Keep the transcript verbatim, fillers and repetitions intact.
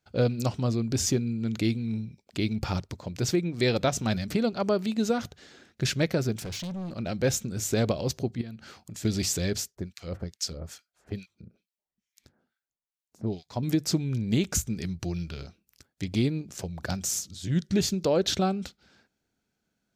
ähm, nochmal so ein bisschen einen Gegen, Gegenpart bekommt. Deswegen wäre das meine Empfehlung. Aber wie gesagt, Geschmäcker sind verschieden und am besten ist selber ausprobieren und für sich selbst den Perfect Surf finden. So, kommen wir zum nächsten im Bunde. Wir gehen vom ganz südlichen Deutschland